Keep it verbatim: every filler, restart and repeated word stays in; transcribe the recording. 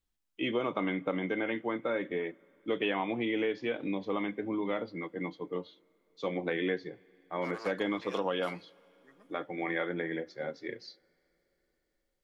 Y bueno, también, también tener en cuenta de que lo que llamamos iglesia no solamente es un lugar, sino que nosotros somos la iglesia, a donde Ajá, sea que nosotros comunidad. vayamos, Ujú. la comunidad de la iglesia, así es.